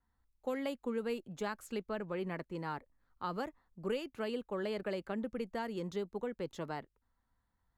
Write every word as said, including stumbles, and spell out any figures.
கொள்ளைக் குழுவை jack slipper வழிநடத்தினார், அவர் great ரயில் கொள்ளையர்களைக் கண்டுபிடித்தார் என்று புகழ் பெற்றவர்.